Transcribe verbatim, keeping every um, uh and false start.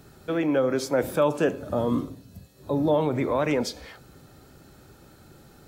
really noticed, and I felt it um, along with the audience,